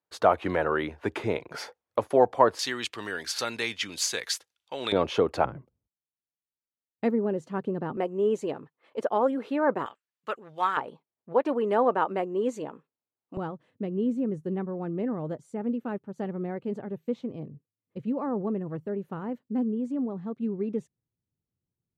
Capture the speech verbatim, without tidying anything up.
documentary The Kings, a four-part series premiering Sunday, June sixth, only on Showtime. Everyone is talking about magnesium. It's all you hear about. But why? What do we know about magnesium? Well, magnesium is the number one mineral that seventy-five percent of Americans are deficient in. If you are a woman over thirty-five, magnesium will help you rediscover